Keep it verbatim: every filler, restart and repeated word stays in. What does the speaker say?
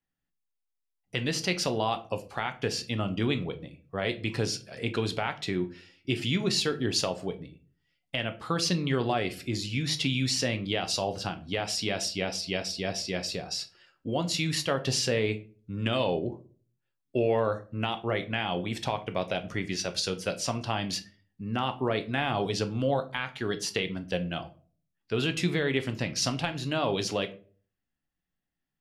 And this takes a lot of practice in undoing Whitney, right? Because it goes back to, if you assert yourself, Whitney, and a person in your life is used to you saying yes all the time, yes, yes, yes, yes, yes, yes, yes. Once you start to say no or not right now, we've talked about that in previous episodes, that sometimes not right now is a more accurate statement than no. Those are two very different things. Sometimes no is like,